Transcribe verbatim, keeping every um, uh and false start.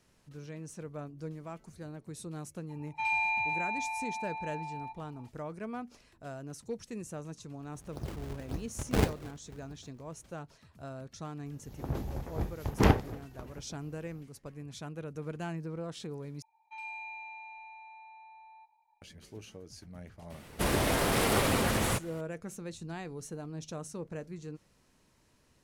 Udruženja Srba Donje Vakufljana koji su nastanjeni u Gradišci. Šta je predviđeno planom programa na Skupštini saznaćemo u nastavku emisije od našeg današnjeg gosta, člana inicijativnog odbora, gospodina Davora Šandare. Gospodine Šandara, dobar dan i dobrodošli u emisiju. Našim slušalcima i hvala. Rekla sam već u najavu, sedamnaest časova predviđeno.